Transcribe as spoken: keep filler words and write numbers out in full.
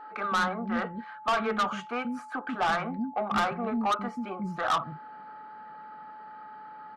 Gemeinde war jedoch stets zu klein, um eigene Gottesdienste ab